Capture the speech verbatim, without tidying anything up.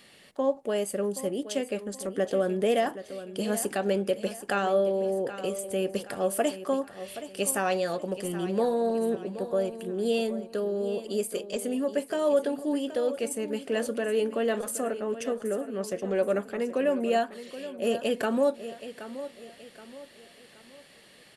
O puede ser un ceviche, que es nuestro plato bandera, que es básicamente pescado, este pescado fresco, que está bañado como que en limón, un poco de pimiento, y ese, ese mismo pescado bota un juguito que se mezcla súper bien con la mazorca o choclo, no sé cómo lo conozcan en Colombia, eh, el camote.